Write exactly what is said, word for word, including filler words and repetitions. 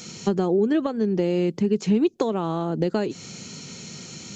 아 나 오늘 봤는데 되게 재밌더라. 내가 이